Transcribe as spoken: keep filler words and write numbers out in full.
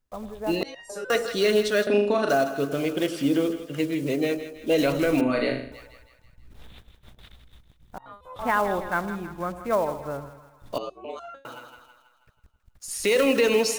Vamos jogar. Nessa daqui a gente vai concordar, porque eu também prefiro reviver minha melhor memória. Que é a outra, amigo, ansiosa. Ó, vamos lá. Ser um denunciante